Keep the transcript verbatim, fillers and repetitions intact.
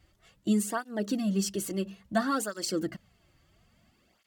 İnsan-makine ilişkisini daha az alışıldık